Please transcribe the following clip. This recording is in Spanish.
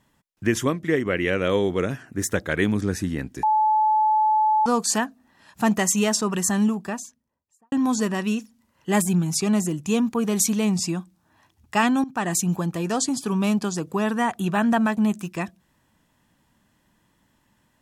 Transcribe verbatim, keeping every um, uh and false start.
De su amplia y variada obra, destacaremos las siguientes: Doxa, Fantasía sobre San Lucas, Salmos de David, Las dimensiones del tiempo y del silencio, Canon para cincuenta y dos instrumentos de cuerda y banda magnética,